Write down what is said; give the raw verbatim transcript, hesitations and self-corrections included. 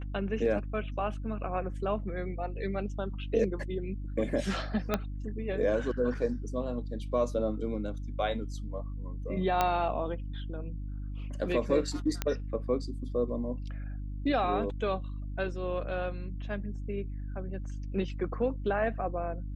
An sich ja. hat es voll Spaß gemacht, aber das Laufen irgendwann, irgendwann ist man einfach stehen geblieben. Das war einfach zu viel. Ja, es macht, kein, es macht einfach keinen Spaß, wenn dann irgendwann einfach die Beine zumachen. Und dann ja, auch richtig schlimm. Ja, verfolgst, du Fußball, verfolgst du Fußball aber noch? Ja, so. Doch. Also ähm, Champions League habe ich jetzt nicht geguckt live, aber